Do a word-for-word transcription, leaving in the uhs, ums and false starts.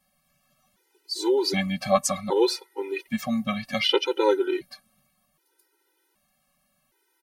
So sehen die Tatsachen aus und nicht wie vom Berichterstatter dargelegt.